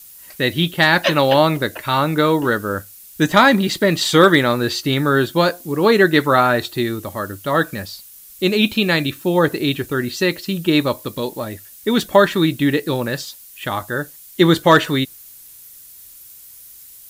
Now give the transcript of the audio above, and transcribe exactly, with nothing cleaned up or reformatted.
that he captained along the Congo River. The time he spent serving on this steamer is what would later give rise to the Heart of Darkness. In eighteen ninety-four, at the age of thirty-six, he gave up the boat life. It was partially due to illness, shocker. It was partially